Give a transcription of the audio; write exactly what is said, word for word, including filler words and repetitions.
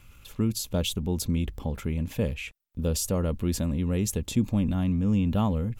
fruits, vegetables, meat, poultry, and fish. The startup recently raised a two point nine million dollars